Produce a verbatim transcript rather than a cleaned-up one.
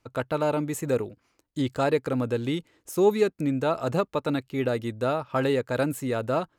ಕಟ್ಟಲಾರಂಭಿಸಿದರು. ಈ ಕಾರ್ಯಕ್ರಮದಲ್ಲಿ ಸೋವಿಯತ್ನಿಂದ ಅಧಃಪತನಕ್ಕೀಡಾಗಿದ್ದ ಹಳೆಯ ಕರೆನ್ಸಿಯಾದ